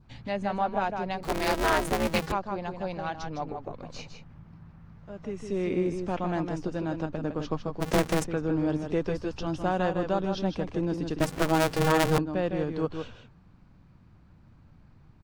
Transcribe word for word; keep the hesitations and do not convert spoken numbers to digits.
Ne znam, obrati nekome od nas da vide kako i na koji način mogu pomoći. Ti si iz Parlamenta studenata Pedagoškog fakulteta ispred Univerziteta Istočno Sarajevo. Da li još neke aktivnosti ćete sprovoditi u narednom periodu?